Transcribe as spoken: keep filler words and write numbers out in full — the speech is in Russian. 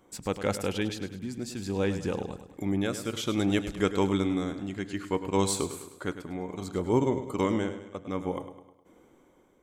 Подкаста о женщинах в бизнесе взяла и сделала. У меня совершенно не подготовлено никаких вопросов к этому разговору, кроме одного.